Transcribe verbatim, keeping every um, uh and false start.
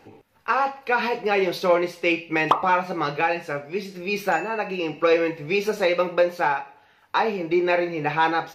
At kahit nga yung S O R N I statement para sa mga galing sa visit visa na naging employment visa sa ibang bansa ay hindi na rin hinahanap